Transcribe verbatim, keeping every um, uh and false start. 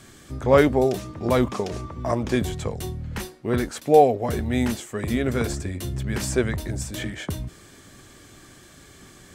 Global, local and digital. We'll explore what it means for a university to be a civic institution.